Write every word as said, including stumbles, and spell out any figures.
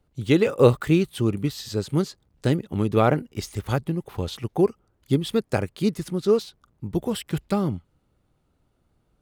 ییٚلہ ٲخری ژوٗرمس حصس منٛز تٔمۍ امیدوارن استعفا دنک فیصلہٕ کوٚر ییٚمس مےٚ ترقی دژمٕژ ٲس، بہٕ گوس کیُتھ تام۔